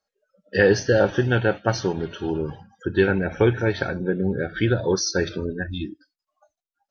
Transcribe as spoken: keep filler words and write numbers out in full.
Er ist der Erfinder der Basso-Methode, für deren erfolgreiche Anwendung er viele Auszeichnungen erhielt.